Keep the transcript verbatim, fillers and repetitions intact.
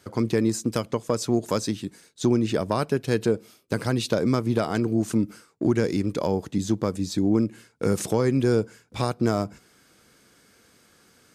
Da kommt ja nächsten Tag doch was hoch, was ich so nicht erwartet hätte. Dann kann ich da immer wieder anrufen oder eben auch die Supervision, äh, Freunde, Partner.